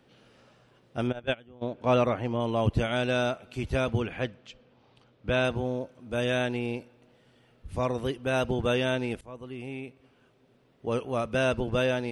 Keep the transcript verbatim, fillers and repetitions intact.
أما بعد، قال رحمه الله تعالى: كتاب الحج. باب بيان فرض باب بيان فضله وباب بيان